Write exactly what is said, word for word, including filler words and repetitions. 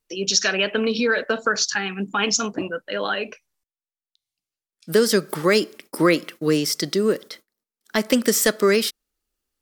You just got to get them to hear it the first time and find something that they like. Those are great, great ways to do it. I think the separation